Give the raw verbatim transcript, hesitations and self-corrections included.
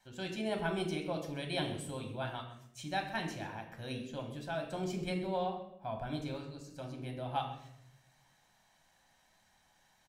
所以今天的盘面结构除了量有缩以外哈，其他看起来还可以，所以我们就稍微中性偏多哦。好，盘面结构是中性偏多哈。